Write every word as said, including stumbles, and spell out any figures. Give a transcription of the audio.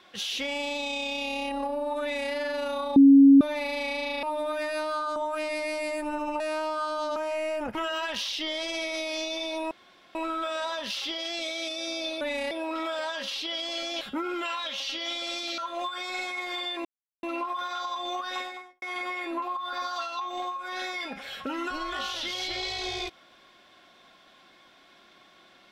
Shane will win, will win, will win. Machine, machine, machine, machine win, will win, will win. Machine.